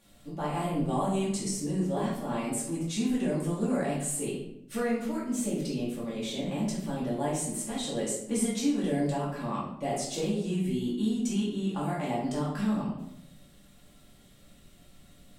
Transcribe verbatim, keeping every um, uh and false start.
By adding volume to smooth laugh lines with Juvederm Volure X C. For important safety information and to find a licensed specialist, visit Juvederm dot com. That's J U V E D E R M dot com.